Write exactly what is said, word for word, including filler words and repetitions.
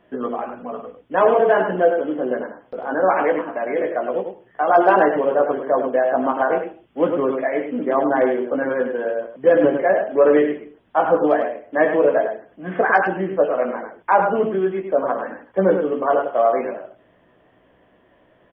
ናብ ወረዳ እንትነጥብ ዘለና ኣነ ባዕለይ ማሕዳርየ ለካለሁ ጠቅላላ ናይ ወረዳ ፖለቲካዊ ጉዳያት ኣማኻሪ ወዲ ወልቃይት እንዲያውም ናይ ኮሎኔል ደመቀ ጎረቤት ኣፈ ጉባኤ ናይ ወረዳ ዝስርዓት እዚ ዝፈጠረና ኣብዚ ውድብ እዚ ተማሃርና ተመዝሉ በኋላ ተባባሪ ነበር